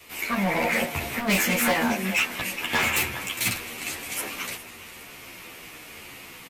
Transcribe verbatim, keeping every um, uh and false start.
Oh, that makes me sad.